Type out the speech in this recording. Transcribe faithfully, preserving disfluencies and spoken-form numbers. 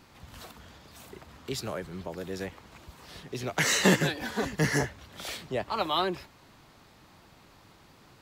He's not even bothered, is he? He's not. Yeah. I don't mind.